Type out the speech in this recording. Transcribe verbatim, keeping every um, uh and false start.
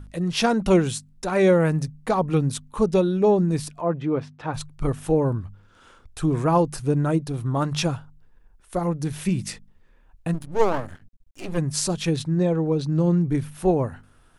Enchanters, dire and goblins could alone this arduous task perform, to rout the Knight of Mancha, foul defeat, and war, even such as ne'er was known before.